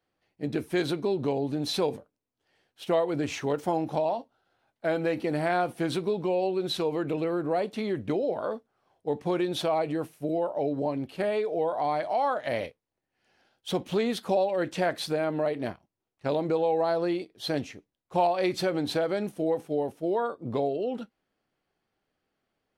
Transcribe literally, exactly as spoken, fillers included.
into physical gold and silver. Start with a short phone call, and they can have physical gold and silver delivered right to your door or put inside your four oh one k or I R A. So please call or text them right now. Tell them Bill O'Reilly sent you. Call eight seven seven, four four four, GOLD.